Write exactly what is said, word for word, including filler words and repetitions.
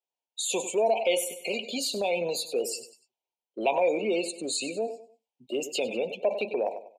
Su flora es riquísima en especies, la mayoría exclusiva de este ambiente particular.